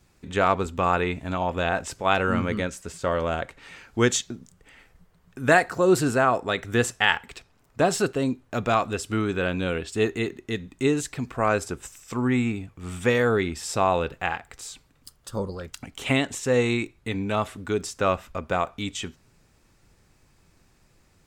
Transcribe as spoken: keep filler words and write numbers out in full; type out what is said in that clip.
Jabba's body and all that, splatter him mm-hmm. against the Sarlacc, which that closes out like this act. That's the thing about this movie that I noticed. It it it is comprised of three very solid acts. Totally. I can't say enough good stuff about each of